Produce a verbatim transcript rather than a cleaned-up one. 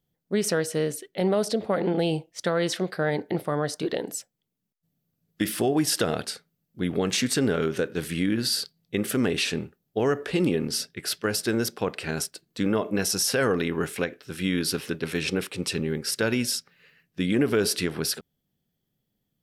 resources, and most importantly, stories from current and former students. Before we start, we want you to know that the views, information, or opinions expressed in this podcast do not necessarily reflect the views of the Division of Continuing Studies, the University of Wisconsin,